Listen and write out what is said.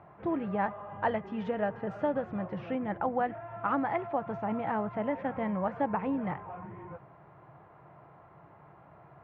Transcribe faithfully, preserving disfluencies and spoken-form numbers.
طولية التي جرت في السادس من تشرين الأول عام ألف وتسعمائة وثلاثة وسبعين.